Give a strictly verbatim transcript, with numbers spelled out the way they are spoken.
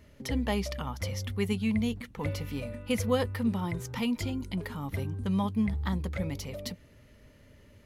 London-based artist with a unique point of view. His work combines painting and carving, the modern and the primitive, to